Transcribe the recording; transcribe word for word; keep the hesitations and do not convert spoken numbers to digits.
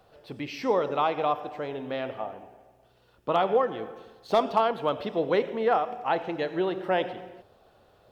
to be sure that I get off the train in Mannheim. But I warn you, sometimes when people wake me up, I can get really cranky.